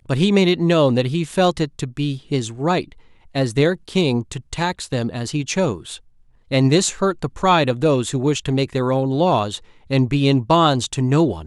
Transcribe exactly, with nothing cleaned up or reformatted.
But he made it known that he felt it to be his right as their king to tax them as he chose. And this hurt the pride of those who wished to make their own laws and be in bonds to no one.